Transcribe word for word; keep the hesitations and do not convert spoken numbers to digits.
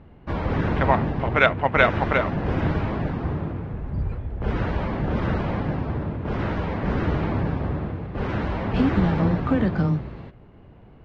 Come on, pump it out, pump it out, pump it out. Heat level critical.